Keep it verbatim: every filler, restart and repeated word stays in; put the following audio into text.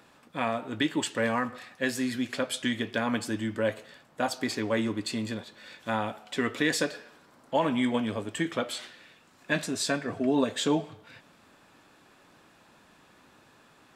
uh, the Beko spray arm, as these wee clips do get damaged, they do break. That's basically why you'll be changing it. Uh, to replace it, on a new one you'll have the two clips into the center hole like so.